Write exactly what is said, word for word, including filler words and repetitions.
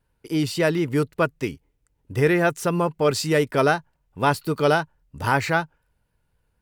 एसियाली व्युत्पत्ति धेरै हदसम्म पर्सियाई कला, वास्तुकला, भाषा